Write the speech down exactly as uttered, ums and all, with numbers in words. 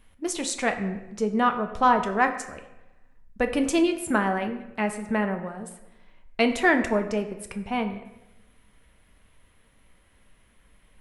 Mister Stretton did not reply directly, but continued smiling, as his manner was, and turned toward David's companion.